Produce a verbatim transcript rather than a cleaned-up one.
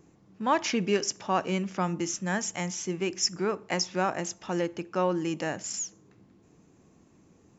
More tributes poured in from business and civics group as well as political leaders